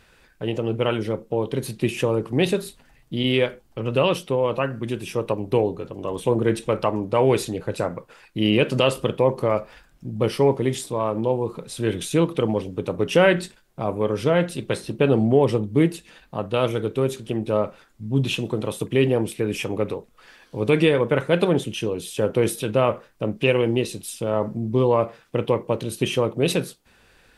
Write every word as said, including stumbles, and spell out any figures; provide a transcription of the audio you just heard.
Они там набирали уже по тридцать тысяч человек в месяц, и ожидалось, что так будет еще там долго, там, да, условно говоря, типа там до осени хотя бы. И это даст приток а, большого количества новых свежих сил, которые можно будет обучать, а, вооружать и постепенно, может быть, а даже готовить к каким-то будущим контрнаступлениям в следующем году. В итоге, во-первых, этого не случилось. То есть, да, там первый месяц а, было приток по тридцать тысяч человек в месяц,